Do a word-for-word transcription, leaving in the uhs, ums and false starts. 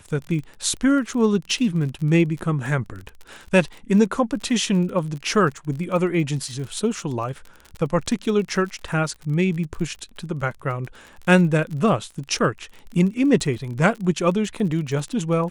that the spiritual achievement may become hampered, that in the competition of the church with the other agencies of social life, the particular church task may be pushed to the background, and that thus the church, in imitating that which others can do just as well,